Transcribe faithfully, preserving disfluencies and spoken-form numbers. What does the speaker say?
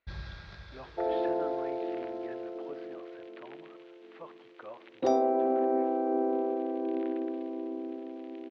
Lorsque Shannon Racing gagne le procès en septembre, Forticorp